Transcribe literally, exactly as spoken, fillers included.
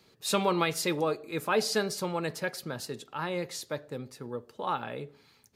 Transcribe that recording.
Someone might say, well, if I send someone a text message, I expect them to reply.